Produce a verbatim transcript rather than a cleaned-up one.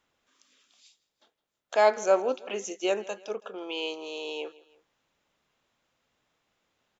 как зовут президента туркмении